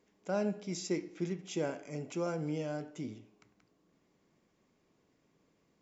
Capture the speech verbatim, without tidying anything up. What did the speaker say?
Tan Kee Sek Philip Chia and Chua Mia Tee